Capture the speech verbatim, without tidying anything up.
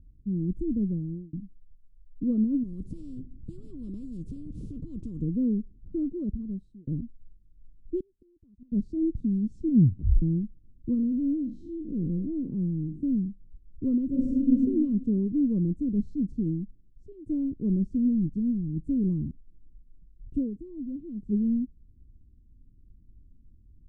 无罪的人。我们无罪，因为我们已经吃过主的肉，喝过他的血。耶稣把他的身体献给我们，我们因为吃主的肉而无罪。我们在心里信仰主为我们做的事情，现在我们心里已经无罪了。主在约翰福音